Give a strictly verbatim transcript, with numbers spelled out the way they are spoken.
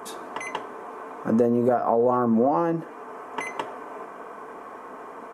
And then you got alarm one.